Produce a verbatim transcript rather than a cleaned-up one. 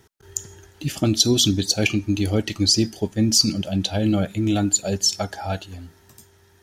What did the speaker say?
Die Franzosen bezeichneten die heutigen Seeprovinzen und einen Teil Neuenglands als Arkadien.